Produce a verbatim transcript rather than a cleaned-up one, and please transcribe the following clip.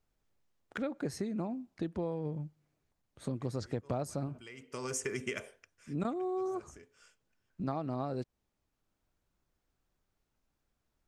Creo que sí, ¿no? Tipo, son cosas que Tipo, jugando pasan. Play todo ese día y cosas No, así. no, no.